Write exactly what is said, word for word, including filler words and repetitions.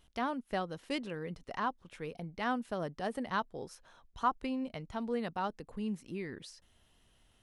Down fell the fiddler into the apple tree, and down fell a dozen apples, popping and tumbling about the queen's ears.